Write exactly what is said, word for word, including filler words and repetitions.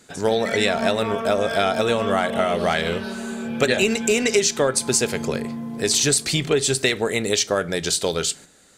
Roland, yeah, Ellen, uh, Elyon uh, Ryu. But yeah. in, in Ishgard specifically, it's just people, it's just they were in Ishgard and they just stole their